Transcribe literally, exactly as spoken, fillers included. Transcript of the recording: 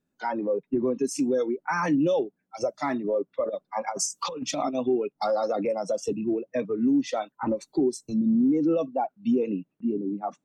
carnival, you're going to see where we are now as a carnival product and as culture on a whole, as again, as I said, the whole evolution. And of course, in the middle of that D N A, D N A we have